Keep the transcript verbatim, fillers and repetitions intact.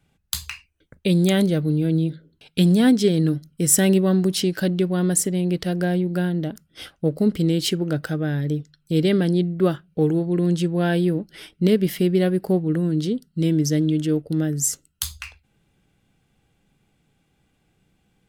Ennyanja Bunyonyi. Ennyanja eno esangibwa mu bukiikaddyo bw'amaserengeta ga Uganda okumpi n'ekibuga Kabaale era emanyiddwa olw'obulungi bwayo n'ebifo ebirabika obulungi n'emizannyo gy'oku mazzi.